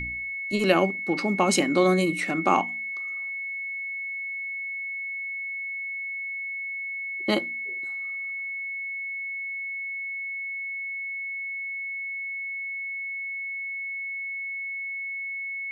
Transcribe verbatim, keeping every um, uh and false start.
医疗补充保险都能给你全报。嗯，